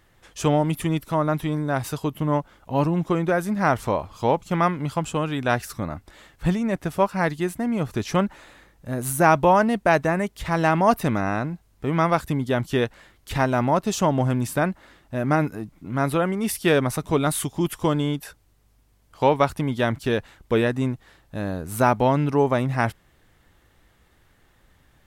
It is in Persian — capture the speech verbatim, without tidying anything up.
شما میتونید کاملا توی این لحظه خودتون رو آروم کنید و از این حرفا، خب که من میخوام شما ریلکس کنم. ولی این اتفاق هرگز نمیفته، چون زبان بدن کلمات من، ببین من وقتی میگم که کلمات شما مهم نیستن، من منظورم این نیست که مثلا کلا سکوت کنید. خب وقتی میگم که باید این زبان رو و این حرف